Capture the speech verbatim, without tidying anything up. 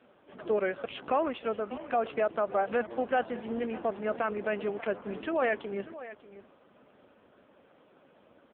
w których szkoły, środowiska oświatowe we współpracy z innymi podmiotami będzie uczestniczyło, jakim jest